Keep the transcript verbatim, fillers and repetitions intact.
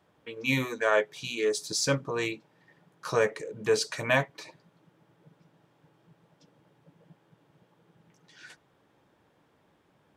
renew the I P is to simply click disconnect.